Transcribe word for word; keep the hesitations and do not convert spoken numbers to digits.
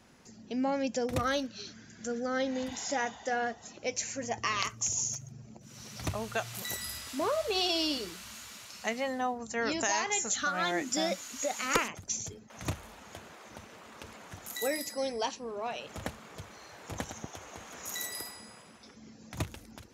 Hey, Mommy, the line, the line means that uh, it's for the axe. Oh God, Mommy! I didn't know there was the axe. You gotta time right the the axe. Whether it's going left or right.